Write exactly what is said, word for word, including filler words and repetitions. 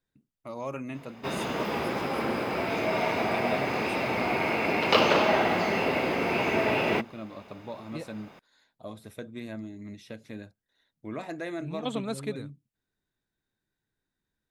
حوار ان انت تبص برضه لفكره البرنامج نفسها، ممكن ابقى اطبقها هي مثلا او استفاد بيها من من الشكل ده. والواحد دايما برضه معظم اللي الناس هو كده. ايه،